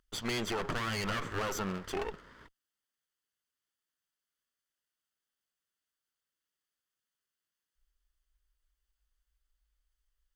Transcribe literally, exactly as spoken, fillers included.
This means you're applying enough resin to it.